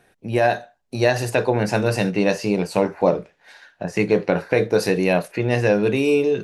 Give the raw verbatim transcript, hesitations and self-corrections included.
Ya, ya se está comenzando a sentir así el sol fuerte. Así que perfecto sería fines de abril